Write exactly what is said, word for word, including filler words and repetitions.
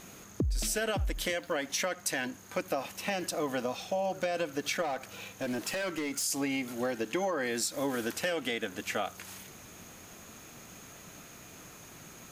To set up the Camp-Rite truck tent, put the tent over the whole bed of the truck and the tailgate sleeve where the door is over the tailgate of the truck.